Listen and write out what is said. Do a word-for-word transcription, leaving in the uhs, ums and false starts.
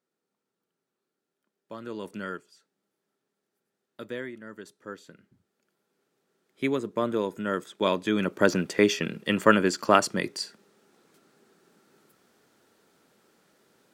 Bundle of nerves. A very nervous person. He was a bundle of nerves while doing a presentation in front of his classmates.